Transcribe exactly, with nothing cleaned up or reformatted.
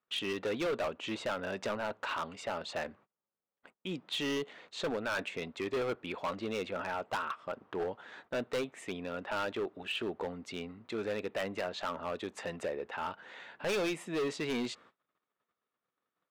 直的诱导之下呢，将它扛下山。一只圣伯纳犬绝对会比黄金猎犬还要大很多。那 Daisy 呢，它就五十五公斤，就在那个担架上，然后就承载着它。很有意思的事情是，